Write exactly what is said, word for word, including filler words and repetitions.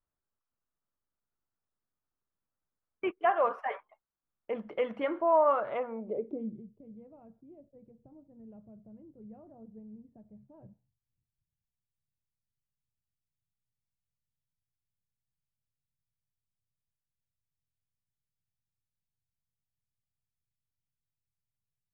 Sí, claro, o sea, el, el tiempo em, que, que lleva aquí es de que estamos en el apartamento y ahora os venís a quejar.